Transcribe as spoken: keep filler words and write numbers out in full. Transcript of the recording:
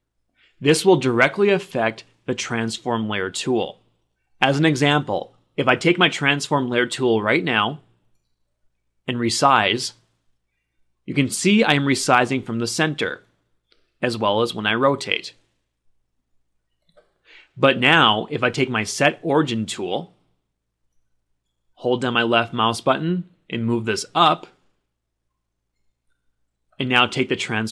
This will directly affect the transform layer tool. As an example, if I take my transform layer tool right now and resize, you can see I am resizing from the center, as well as when I rotate. But now, if I take my Set Origin tool, hold down my left mouse button and move this up, and now take the transform